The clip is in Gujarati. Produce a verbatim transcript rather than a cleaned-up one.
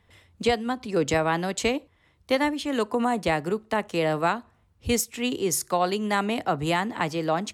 જનમત યોજાવાનો છે. તેના વિશે લોકોમાં જાગૃતતા કેળવવા હિસ્ટ્રી ઇઝ કોલિંગ નામે અભિયાન આજે લોન્ચ